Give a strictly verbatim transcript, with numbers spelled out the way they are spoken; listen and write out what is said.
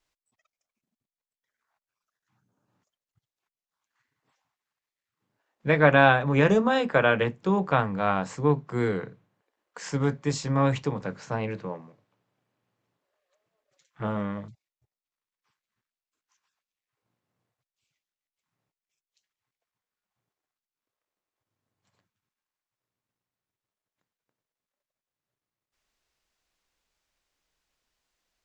だから、もうやる前から劣等感がすごくくすぶってしまう人もたくさんいると思う。うん。